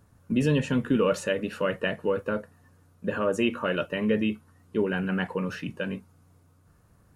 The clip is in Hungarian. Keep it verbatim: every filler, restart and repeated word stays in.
Bizonyosan külországi fajták voltak, de ha az éghajlat engedi, jó lenne meghonosítani.